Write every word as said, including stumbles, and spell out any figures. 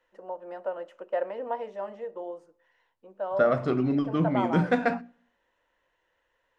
movimento à noite, porque era mesmo uma região de idoso. Então, Tava todo mundo tinha muita dormindo. balada.